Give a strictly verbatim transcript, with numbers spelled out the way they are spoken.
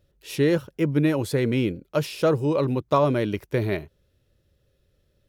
شیخ ابن عثیمین الشرح الممتع میں لکھتے ہیں